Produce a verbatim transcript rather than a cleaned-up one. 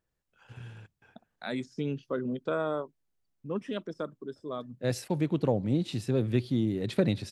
Aí sim, faz muita. Não tinha pensado por esse lado. É, se for ver culturalmente, você vai ver que é diferente,